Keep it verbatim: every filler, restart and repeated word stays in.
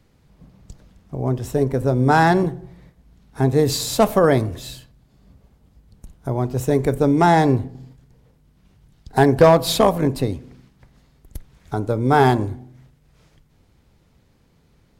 I want to think of the man and his sufferings. I want to think of the man and God's sovereignty, and the man